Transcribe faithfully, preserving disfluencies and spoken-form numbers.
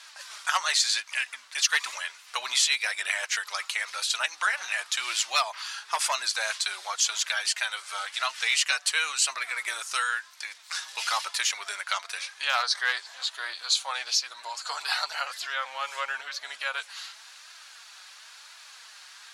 How nice is it? It's great to win, but when you see a guy get a hat trick like Cam does tonight, and Brandon had two as well, how fun is that to watch those guys kind of, uh, you know, they each got two, somebody going to get a third, a little competition within the competition. Yeah, it was great. It was great. It was funny to see them both going down there on a three on one, wondering who's going to get it.